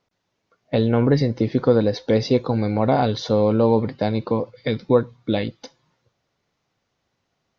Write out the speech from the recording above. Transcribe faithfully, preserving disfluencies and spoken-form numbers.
El nombre científico de la especie conmemora al zoólogo británico Edward Blyth.